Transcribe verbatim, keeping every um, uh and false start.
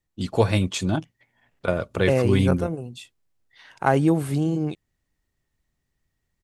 e corrente, né? Pra, pra ir É, fluindo. exatamente. Aí eu vim.